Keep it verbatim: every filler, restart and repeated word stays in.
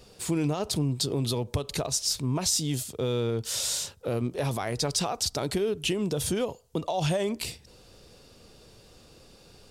gefunden hat und unsere Podcasts massiv äh, ähm, erweitert hat. Danke, Jim, dafür. Und auch Hank.